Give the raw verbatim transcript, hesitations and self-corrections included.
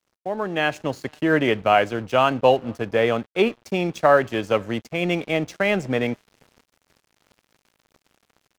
Former National Security Advisor John Bolton today on eighteen charges of retaining and transmitting